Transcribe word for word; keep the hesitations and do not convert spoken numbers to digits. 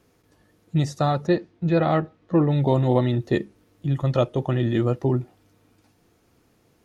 In estate Gerrard prolungò nuovamente il contratto con il Liverpool.